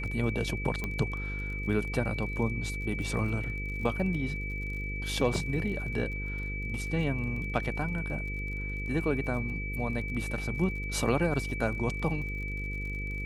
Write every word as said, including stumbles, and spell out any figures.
artinya udah support untuk wheelchair ataupun baby stroller. Bahkan di Shoal sendiri ada bisnya yang pakai tangga kak. Jadi kalau kita mau naik bis tersebut, strollernya harus kita gotong.